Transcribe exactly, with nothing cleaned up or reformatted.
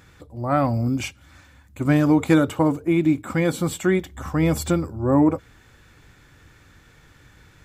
Lounge, conveniently located at twelve eighty Cranston Street, Cranston, Rhode